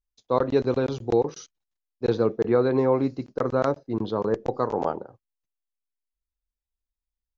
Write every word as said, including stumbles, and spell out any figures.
Història de Lesbos des del període neolític tardà fins a l'època romana.